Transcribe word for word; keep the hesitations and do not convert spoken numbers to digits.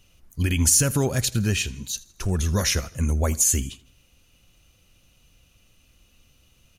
leading several expeditions towards Russia and the White Sea.